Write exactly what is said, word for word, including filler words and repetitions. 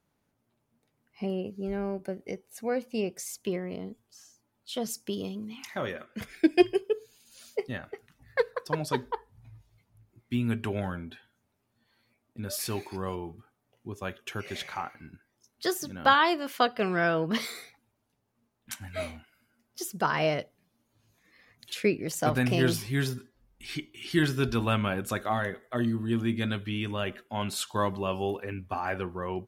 Hey, you know, but it's worth the experience. Just being there. Hell yeah. Yeah. It's almost like being adorned in a silk robe with like Turkish cotton. Just you know? Buy the fucking robe. I know. Just buy it. Treat yourself, but then king. here's here's he, here's the dilemma. It's like, all right, are you really gonna be like on scrub level and buy the robe